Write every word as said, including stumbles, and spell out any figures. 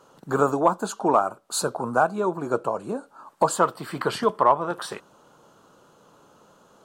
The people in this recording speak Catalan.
Graduat escolar, secundària obligatòria o certificació prova d'accés.